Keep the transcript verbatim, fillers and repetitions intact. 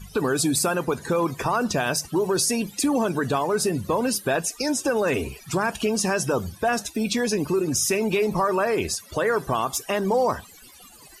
Customers who sign up with code CONTEST will receive two hundred dollars in bonus bets instantly. DraftKings has the best features, including same-game parlays, player props, and more.